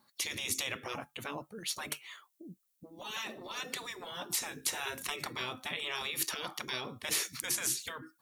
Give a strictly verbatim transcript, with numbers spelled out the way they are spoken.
to these data product developers? Like, what what do we want to, to think about that? You know, you've talked about this. This is your